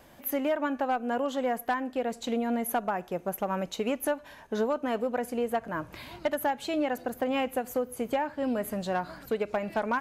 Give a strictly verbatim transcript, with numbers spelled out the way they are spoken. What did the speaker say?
В Лермонтово обнаружили останки расчлененной собаки. По словам очевидцев, животное выбросили из окна. Это сообщение распространяется в соцсетях и мессенджерах. Судя по информации,